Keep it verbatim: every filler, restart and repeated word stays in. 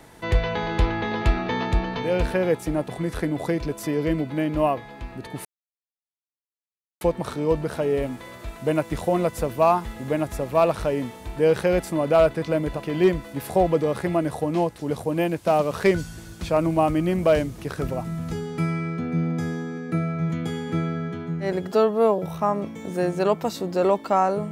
דרך ארץ הינה תוכנית חינוכית לצעירים ובני נוער בתקופות מכריעות בחייהם, בין התיכון לצבא ובין הצבא לחיים. דרך ארץ נועדה לתת להם את הכלים לבחור בדרכים הנכונות ולכונן את הערכים שאנו מאמינים בהם כחברה. לגדול ברוחם זה, זה לא פשוט, זה לא קל.